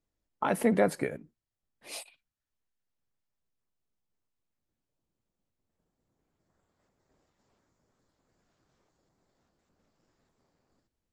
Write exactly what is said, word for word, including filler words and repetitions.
I think that's good.